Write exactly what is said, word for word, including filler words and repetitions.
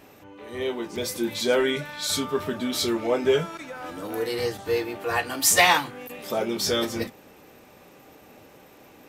We're here with Mister Jerry, super producer Wonder. You know what it is, baby. Platinum Sound. Platinum Sounds. In